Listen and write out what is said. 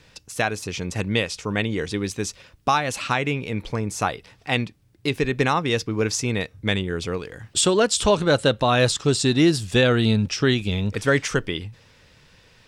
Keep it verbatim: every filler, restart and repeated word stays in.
statisticians had missed for many years. It was this bias hiding in plain sight. And if it had been obvious, we would have seen it many years earlier. So let's talk about that bias because it is very intriguing. It's very trippy.